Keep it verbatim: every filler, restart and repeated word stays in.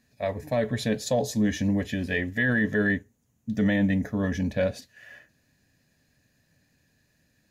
uh, with five percent salt solution, which is a very, very demanding corrosion test.